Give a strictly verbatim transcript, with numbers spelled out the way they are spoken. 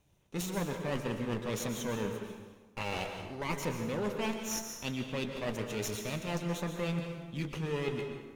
This is one of those cards that if you were to play some sort of uh, lots of mill effects, and you played cards like Jace's Phantasm or something, you could